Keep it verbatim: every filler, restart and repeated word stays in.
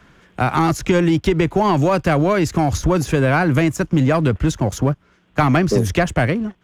euh, entre ce que les Québécois envoient à Ottawa et ce qu'on reçoit du fédéral, vingt-sept milliards de plus qu'on reçoit. Quand même, c'est oui. du cash pareil, là.